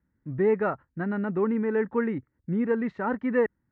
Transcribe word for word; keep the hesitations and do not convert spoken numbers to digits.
ಬೇಗ ನನ್ನನ್ನ ದೋಣಿ ಮೇಲೆ ಎಳ್ಕೊಳ್ಳಿ, ನೀರಲ್ಲಿ ಶಾರ್ಕ್ ಇದೆ.